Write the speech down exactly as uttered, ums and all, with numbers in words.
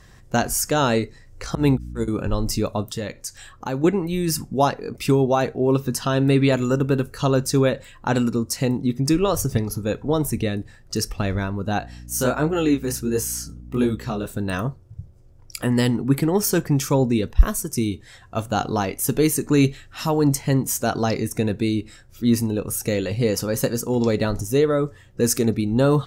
that sky coming through and onto your object. I wouldn't use white, pure white all of the time. Maybe add a little bit of color to it, add a little tint. You can do lots of things with it. But once again, just play around with that. So I'm going to leave this with this blue color for now. And then we can also control the opacity of that light. So basically how intense that light is going to be for using the little scaler here. So if I set this all the way down to zero, there's going to be no